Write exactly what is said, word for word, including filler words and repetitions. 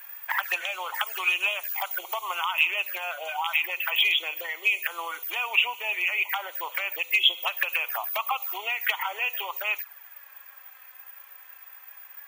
لحد الان والحمد لله نحب نطمن عائلاتنا عائلات حجيجنا الميامين انه لا وجود لاي حاله وفاه نتيجه التدافع، فقط هناك حالات وفاه